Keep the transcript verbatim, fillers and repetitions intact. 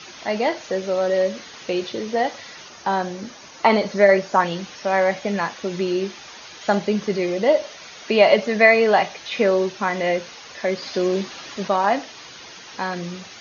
I guess. There's a lot of beaches there. Um, and it's very sunny, so I reckon that could be something to do with it. But yeah, it's a very like chill kind of coastal vibe. Um,